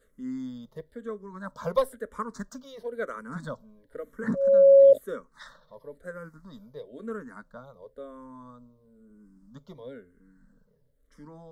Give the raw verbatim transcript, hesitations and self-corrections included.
이 대표적으로 그냥 밟았을 때 바로 제트기 소리가 나는 음, 그런 플랫 페달들도 있어요. 어, 그런 페달들도 있는데 오늘은 약간 어떤 느낌을 주로